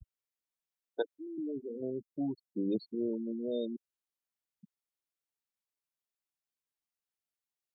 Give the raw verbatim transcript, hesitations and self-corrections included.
Какие пушки, если у меня